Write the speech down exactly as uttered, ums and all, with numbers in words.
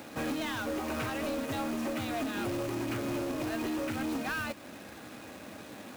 Yeah, I don't even know what to say right now. And there's a bunch of guys.